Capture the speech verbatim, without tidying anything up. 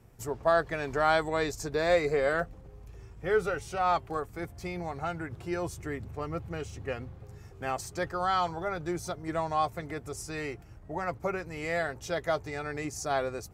We're parking in driveways today here. Here's our shop. We're at fifteen one hundred Keel Street in Plymouth, Michigan. Now stick around. We're going to do something you don't often get to see. We're going to put it in the air and check out the underneath side of this